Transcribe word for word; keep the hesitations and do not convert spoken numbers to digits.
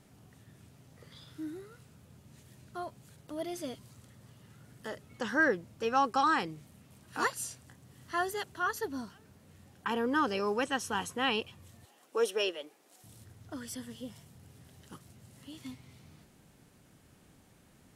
Huh? Oh, what is it? Uh, the herd. They've all gone. What? Uh, How is that possible? I don't know. They were with us last night. Where's Raven? Oh, he's over here. Oh. Raven.